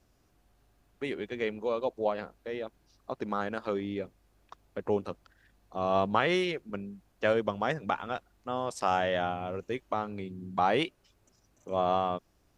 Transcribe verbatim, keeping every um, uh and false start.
Ví dụ như cái game của God of War, cái Optimize nó hơi phải troll thật. Uh, máy mình chơi bằng máy thằng bạn á, nó xài uh, rờ tê ích ba nghìn bảy trăm và